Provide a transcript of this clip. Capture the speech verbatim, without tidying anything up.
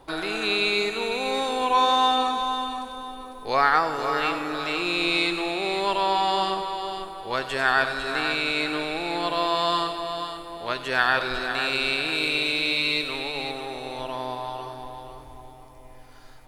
لي نورا وعظم لي نورا واجعل لي نورا واجعلني